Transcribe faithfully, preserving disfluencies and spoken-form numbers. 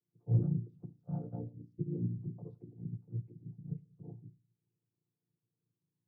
Vorland zahlreiche Museen und ausgedehnte Forstgebiete möchte brauchen.